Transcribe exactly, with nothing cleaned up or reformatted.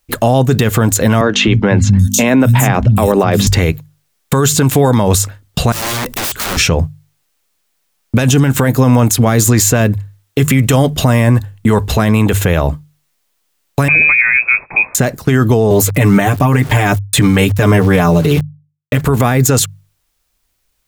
all the difference in our achievements and the path our lives take. First and foremost, plan is crucial. Benjamin Franklin once wisely said, "If you don't plan, you're planning to fail." Plan, set clear goals, and map out a path to make them a reality. It provides us